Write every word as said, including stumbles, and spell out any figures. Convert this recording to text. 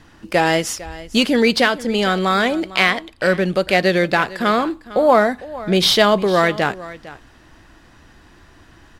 Guys, you can reach out to me online at urban book editor dot com or michelle berard dot com.